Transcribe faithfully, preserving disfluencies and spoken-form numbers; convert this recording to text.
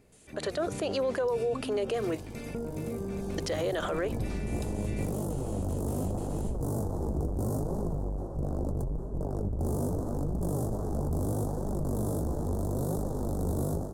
But I don't think you will go a-walking again with the day in a hurry.